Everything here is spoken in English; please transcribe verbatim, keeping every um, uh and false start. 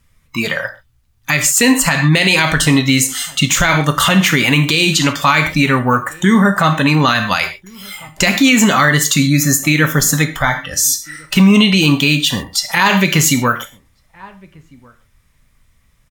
theater. I've since had many opportunities to travel the country and engage in applied theater work through her company, Limelight. Decky is an artist who uses theater for civic practice, community engagement, advocacy work,